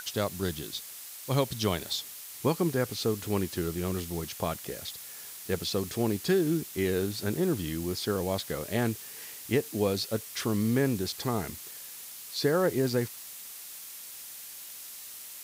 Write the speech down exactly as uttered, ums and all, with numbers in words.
out bridges. We'll hope you join us. Welcome to episode twenty-two of the Owner's Voyage podcast. Episode twenty-two is an interview with Sarah Waskow, and it was a tremendous time. Sarah is a